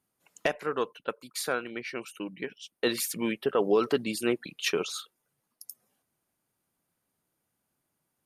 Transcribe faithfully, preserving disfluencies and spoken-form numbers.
È prodotto da Pixar Animation Studios e distribuito da Walt Disney Pictures.